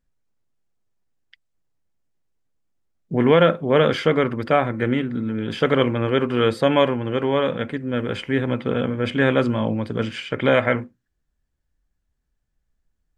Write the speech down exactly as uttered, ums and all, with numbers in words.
والورق، ورق الشجر بتاعها الجميل، الشجرة اللي من غير ثمر من غير ورق أكيد ما بقاش ليها ما تبقاش ليها لازمة، أو ما تبقاش شكلها حلو.